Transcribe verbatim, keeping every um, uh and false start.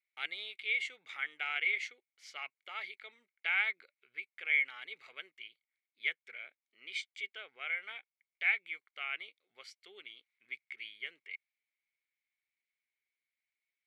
अनेकेषु भाण्डारेषु साप्ताहिकं ट्याग् विक्रयणानि भवन्ति, यत्र निश्चितवर्ण-ट्याग्युक्तानि वस्तूनि विक्रीयन्ते।